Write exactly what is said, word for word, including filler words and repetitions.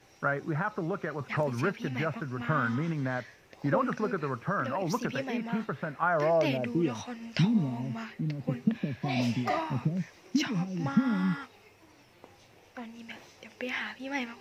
right? We have to look at what's called risk-adjusted return, meaning that you don't just look at the return. Oh, look at the eighteen percent I R R on that deal. Meanwhile, you know, if you put that fund in deal, okay? ชอบมากตอนนี้แบบเดี๋ยวไปหาพี่ใหม่